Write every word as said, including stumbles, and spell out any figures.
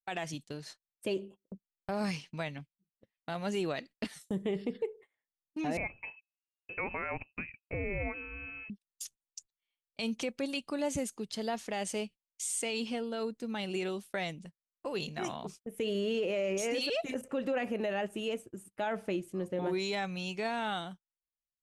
Parásitos. Sí. Ay, bueno, vamos igual. A ver. ¿En qué película se escucha la frase Say hello to my little friend? Uy, no. Sí, eh, eso ¿Sí? sí es cultura general, sí, es Scarface, no sé más. Uy, amiga.